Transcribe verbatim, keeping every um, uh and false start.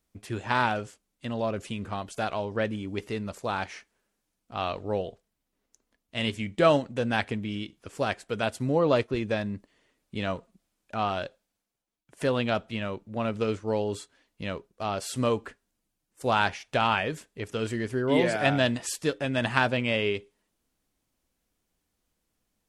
to have in a lot of team comps that already within the flash uh, role. And if you don't, then that can be the flex, but that's more likely than, you know, uh, filling up, you know, one of those roles, you know, uh, smoke, flash, dive, if those are your three roles, yeah. and then still, and then having a